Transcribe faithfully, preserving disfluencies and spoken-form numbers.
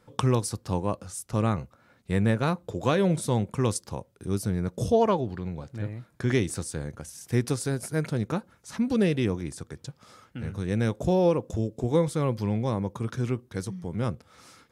클러스터랑 얘네가 고가용성 클러스터, 이것은 얘네 코어라고 부르는 것 같아요. 네. 그게 있었어요. 그러니까 데이터 센터니까 삼분의 일이 여기 있었겠죠. 음. 네, 얘네가 코어 고, 고가용성을 부르는 건 아마 그렇게 계속 보면